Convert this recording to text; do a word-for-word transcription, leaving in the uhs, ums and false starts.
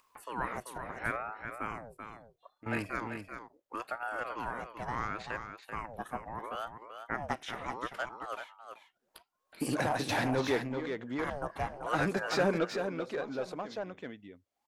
في واحد صاحبي مم. عندك شحن نوكيا؟ لا شحن نوكيا نوكيا كبير. عندك شحن نوكيا؟ شحن نوكيا لو سمحت، شحن نوكيا ميديوم.